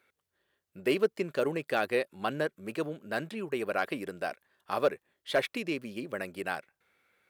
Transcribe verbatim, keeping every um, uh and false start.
தெய்வத்தின் கருணைக்காக மன்னர் மிகவும் நன்றியுடையவராக இருந்தார். அவர் ஷஷ்டி தேவியை வணங்கினார்.